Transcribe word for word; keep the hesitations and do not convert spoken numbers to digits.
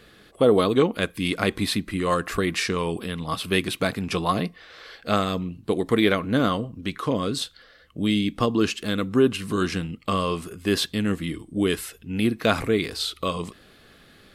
quite a while ago at the I P C P R trade show in Las Vegas back in July. Um, but we're putting it out now because we published an abridged version of this interview with Nirka Reyes of